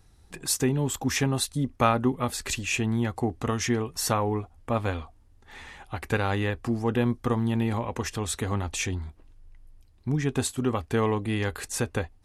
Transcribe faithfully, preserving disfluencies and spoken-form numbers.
stejnou zkušeností pádu a vzkříšení, jakou prožil Saul Pavel a která je původem proměny jeho apoštolského nadšení. Můžete studovat teologii, jak chcete,